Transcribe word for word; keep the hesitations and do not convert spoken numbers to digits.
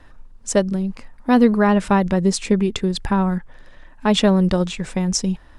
said Link, rather gratified by this tribute to his power. "I shall indulge your fancy."